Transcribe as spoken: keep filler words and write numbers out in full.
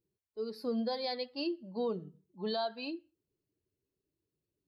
तो सुंदर यानी कि गुण, गुलाबी